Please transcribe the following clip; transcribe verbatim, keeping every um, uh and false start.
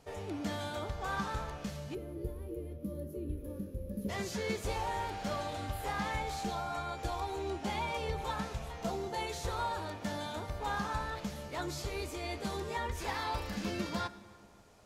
的话越来越国际化，全世界都在说东北话，东北说的话让世界都鸟叫。